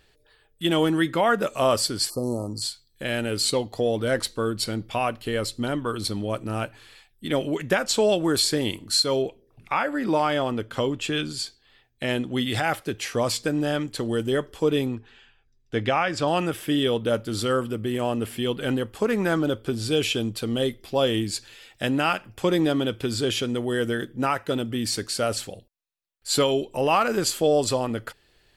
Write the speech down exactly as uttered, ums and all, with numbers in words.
You know, in regard to us as fans and as so-called experts and podcast members and whatnot, you know, that's all we're seeing. So I rely on the coaches, and we have to trust in them to where they're putting the guys on the field that deserve to be on the field, and they're putting them in a position to make plays and not putting them in a position to where they're not going to be successful. So a lot of this falls on the